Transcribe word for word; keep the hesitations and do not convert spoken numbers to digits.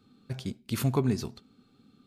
qui, qui font comme les autres.